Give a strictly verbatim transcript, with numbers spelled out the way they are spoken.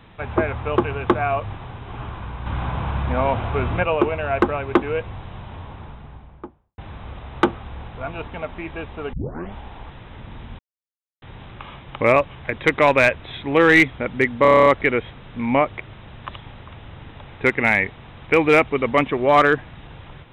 I try to filter this out. You know, if it was middle of winter, I probably would do it. But I'm just going to feed this to the... Well, I took all that slurry, that big bucket of muck, took and I filled it up with a bunch of water.